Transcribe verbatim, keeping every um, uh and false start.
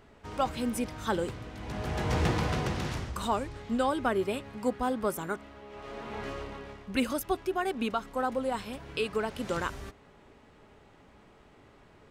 প্ৰসেনজিৎ হালৈ ঘৰ নলবাৰীৰে গোপাল বজাৰত বৃহস্পতিবাৰে বিবাহ কৰাবলৈ আহে এইগৰাকী দৰা